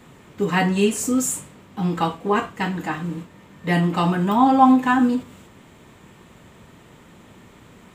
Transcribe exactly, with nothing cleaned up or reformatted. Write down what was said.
Tuhan Yesus, Engkau kuatkan kami dan Engkau menolong kami.